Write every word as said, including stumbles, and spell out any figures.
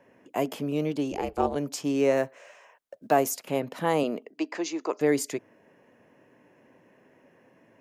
a community, a volunteer-based campaign, because you've got very strict